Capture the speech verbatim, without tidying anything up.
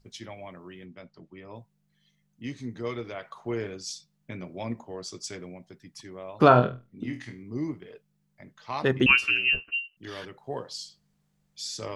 that you don't want to reinvent the wheel, you can go to that quiz in the one course, let's say the one fifty-two L, claro. You can move it and copy it to your other course. So